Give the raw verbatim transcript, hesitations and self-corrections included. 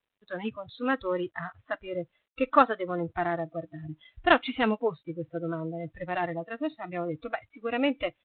aiutano i consumatori a sapere che cosa devono imparare a guardare. Però ci siamo posti questa domanda nel preparare la trasmissione, abbiamo detto, beh, sicuramente